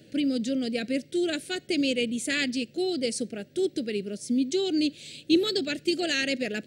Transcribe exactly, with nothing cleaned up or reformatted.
Primo giorno di apertura fa temere disagi e code soprattutto per i prossimi giorni, in modo particolare per la